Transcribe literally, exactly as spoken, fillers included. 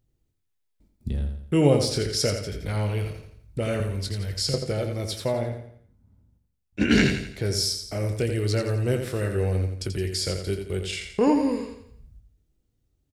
Yeah. Who wants to accept it? Now, you know, not everyone's going to accept that, and that's fine. Because I don't think it was ever meant for everyone to be accepted, which